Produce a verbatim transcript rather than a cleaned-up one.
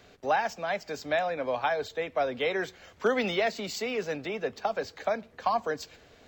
Last night's dismantling of Ohio State by the Gators, proving the S E C is indeed the toughest con- conference